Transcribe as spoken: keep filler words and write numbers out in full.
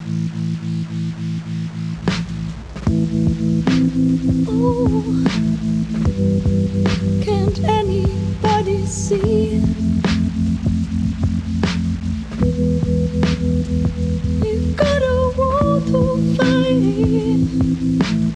Ooh, can't anybody see? You've got a war to fight.